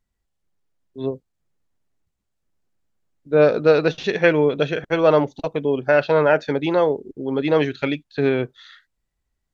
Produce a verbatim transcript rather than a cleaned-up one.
بالظبط. ده ده ده شيء حلو، ده شيء حلو انا مفتقده الحقيقه، عشان انا قاعد في مدينه، والمدينه مش بتخليك